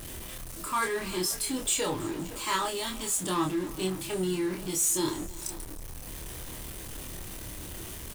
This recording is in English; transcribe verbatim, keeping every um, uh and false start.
Carter has two children, Talia, his daughter, and Tamir, his son.